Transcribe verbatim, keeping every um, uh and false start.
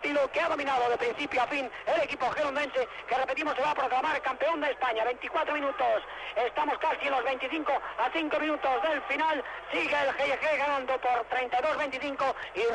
Que ha dominado de principio a fin el equipo gerundense, que repetimos se va a proclamar campeón de España. Veinticuatro minutos, estamos casi en los veinticinco, a cinco minutos del final, sigue el G I G ganando por treinta y dos veinticinco y